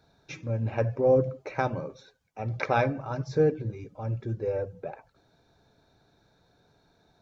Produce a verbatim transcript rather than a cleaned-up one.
Bushmen had brought camels, and climbed uncertainly onto their backs.